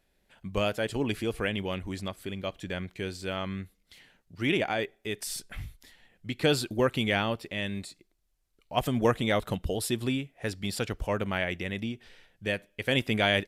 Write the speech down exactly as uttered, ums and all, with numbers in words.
But I totally feel for anyone who is not feeling up to them, because um, really, I it's because working out and often working out compulsively has been such a part of my identity that if anything, I